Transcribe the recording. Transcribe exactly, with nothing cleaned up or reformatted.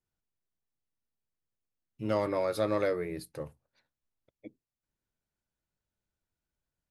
No, no, esa no la he visto.